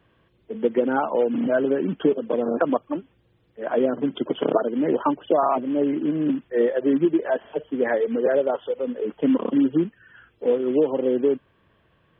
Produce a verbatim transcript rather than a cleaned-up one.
deganaa oo magaalada intooda badan ka maqan ayaan runtii ku soo aragnay waxaan ku soo aragnay in adeegyadii aasaasiga ah ee magaaladaas oo dhan ay ka maqan yihiin oo ugu horeeyay